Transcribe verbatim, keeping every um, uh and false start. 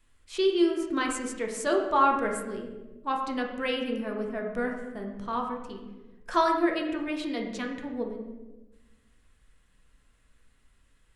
She used my sister so barbarously, often upbraiding her with her birth and poverty, calling her in derision a gentlewoman.